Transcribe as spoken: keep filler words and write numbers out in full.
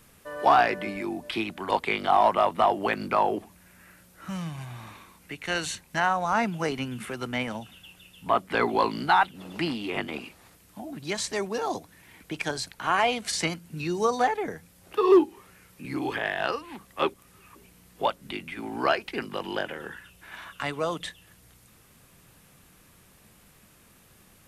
Why do you keep looking out of the window? Because now I'm waiting for the mail. But there will not be any. Oh, yes, there will. Because I've sent you a letter. Oh, you have? Uh, what did you write in the letter? I wrote,